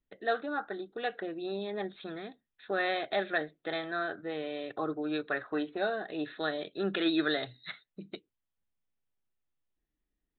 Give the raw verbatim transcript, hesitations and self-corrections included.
La última película que vi en el cine fue el reestreno de Orgullo y Prejuicio y fue increíble.